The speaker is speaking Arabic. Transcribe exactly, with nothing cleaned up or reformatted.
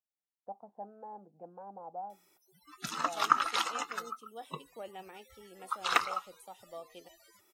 طاقة سامة متجمعة مع بعض. طيب في الآخر انت لوحدك ولا معاكي مثلا واحد صاحبة كده؟